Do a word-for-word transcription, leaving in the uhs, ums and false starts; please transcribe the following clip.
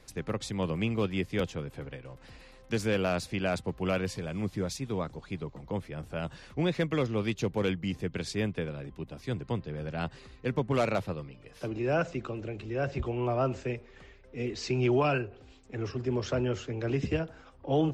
este próximo domingo dieciocho de febrero. Desde las filas populares el anuncio ha sido acogido con confianza. Un ejemplo es lo dicho por el vicepresidente de la Diputación de Pontevedra, el popular Rafa Domínguez. Estabilidad y con tranquilidad y con un avance eh, sin igual en los últimos años en Galicia, o un